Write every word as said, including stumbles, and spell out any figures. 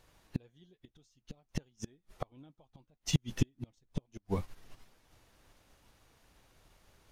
La ville est aussi caractérisée par une importante activité dans le secteur du bois.